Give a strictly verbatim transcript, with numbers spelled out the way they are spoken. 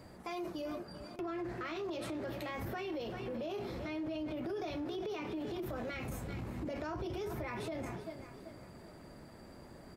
Thank you. Everyone, I am Yashant of class five A. Today I am going to do the M T P activity for maths. The topic is fractions.